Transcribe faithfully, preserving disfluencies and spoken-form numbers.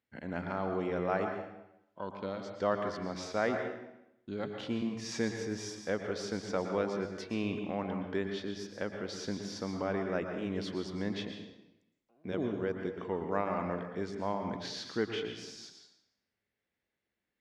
in the highway of life. Okay. As dark as my sight. Yeah. Keen senses ever since I was a teen on them benches, ever since somebody like Enos was mentioned. Never read the Quran or Islamic scriptures.